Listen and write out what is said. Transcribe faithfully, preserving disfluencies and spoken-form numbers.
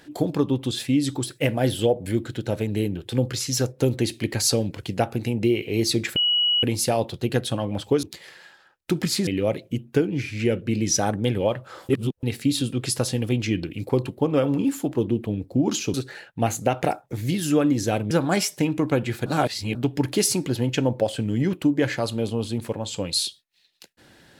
Com produtos físicos é mais óbvio que tu tá vendendo. Tu não precisa tanta explicação, porque dá para entender. Esse é o diferencial. Tu tem que adicionar algumas coisas. Tu precisa melhor e tangibilizar melhor os benefícios do que está sendo vendido. Enquanto quando é um infoproduto ou um curso, mas dá para visualizar. Precisa mais tempo para diferenciar do porquê simplesmente eu não posso ir no YouTube achar as mesmas informações.